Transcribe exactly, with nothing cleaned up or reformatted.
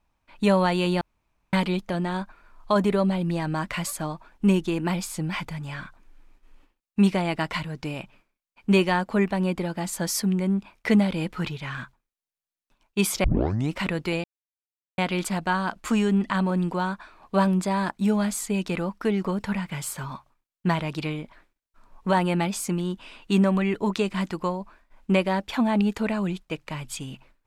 여호와의 영 나를 떠나 어디로 말미암아 가서 내게 말씀하더냐. 미가야가 가로되 내가 골방에 들어가서 숨는 그날에 보리라. 이스라엘이 가로되 나를 잡아 부윤 아몬과 왕자 요아스에게로 끌고 돌아가서 말하기를 왕의 말씀이 이놈을 옥에 가두고 내가 평안히 돌아올 때까지